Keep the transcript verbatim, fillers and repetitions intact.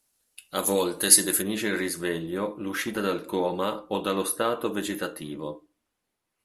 A volte si definisce il risveglio l'uscita dal coma o dallo stato vegetativo.